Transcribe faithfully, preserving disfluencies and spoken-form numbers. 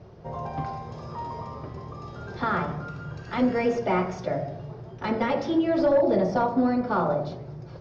Hi, I'm Grace Baxter. I'm nineteen years old and a sophomore in college.